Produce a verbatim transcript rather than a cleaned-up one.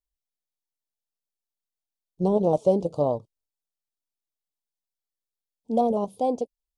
Non-authentical. Non-authentic.